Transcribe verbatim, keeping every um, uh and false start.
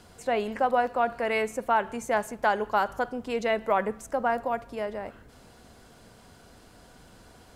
Israel का boycott करे, सफारती सियासी ताल्लुकात ख़त्म किए जाएँ, प्रोडक्ट्स का बॉयकॉट किया जाए।